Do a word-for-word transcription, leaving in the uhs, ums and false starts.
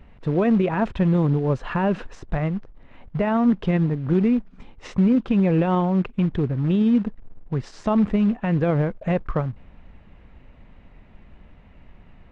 So when the afternoon was half spent, down came the goody, sneaking along into the mead with something under her apron.